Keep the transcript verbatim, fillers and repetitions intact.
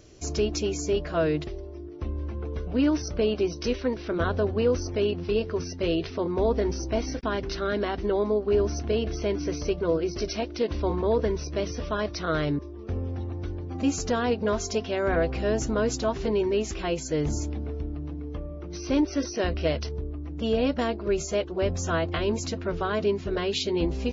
D T C code. Wheel speed is different from other wheel speed. Vehicle speed for more than specified time. Abnormal wheel speed sensor signal is detected for more than specified time. This diagnostic error occurs most often in these cases. Sensor circuit. The Airbag Reset website aims to provide information in